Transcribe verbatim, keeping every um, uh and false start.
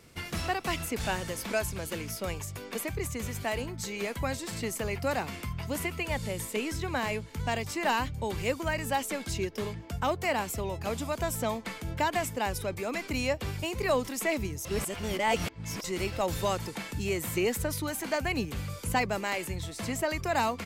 Para participar das próximas eleições, você precisa estar em dia com a Justiça Eleitoral. Você tem até seis de maio para tirar ou regularizar seu título, alterar seu local de votação, cadastrar sua biometria, entre outros serviços. Direito ao voto e exerça sua cidadania. Saiba mais em justiça eleitoral